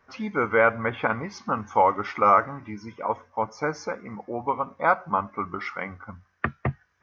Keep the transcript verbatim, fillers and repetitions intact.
Alternative werden Mechanismen vorgeschlagen, die sich auf Prozesse im oberen Erdmantel beschränken.